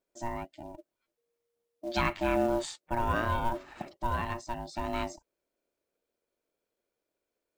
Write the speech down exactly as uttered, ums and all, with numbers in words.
pensaba que ya que hemos probado todas las soluciones